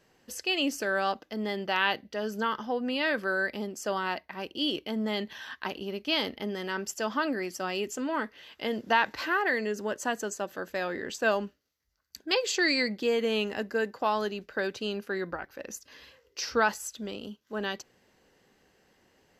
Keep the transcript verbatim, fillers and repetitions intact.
skinny syrup, and then that does not hold me over, and so I, I eat, and then I eat again, and then I'm still hungry, so I eat some more. And that pattern is what sets us up for failure. So make sure you're getting a good quality protein for your breakfast. Trust me when I tell